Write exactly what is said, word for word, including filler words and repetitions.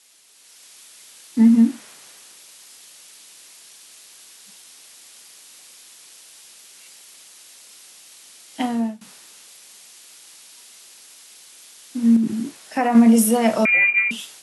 Hı hı. Evet. Hımm. Karamelize olabilir.